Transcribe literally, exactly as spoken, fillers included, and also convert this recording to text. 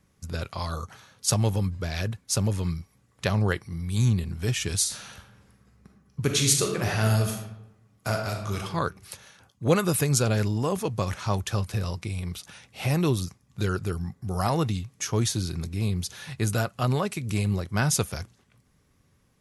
that are, some of them bad, some of them downright mean and vicious, but she's still going to have a, a good heart. One of the things that I love about how Telltale Games handles their their morality choices in the games is that unlike a game like Mass Effect,